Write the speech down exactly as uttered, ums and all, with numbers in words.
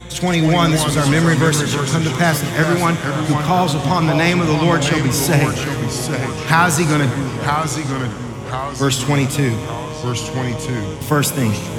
twenty-one, this was our memory verse. It shall come to pass that everyone who calls upon the name of the Lord shall be saved. How is he going to do? How is he going to do? Verse twenty-two. Verse twenty-two. First thing.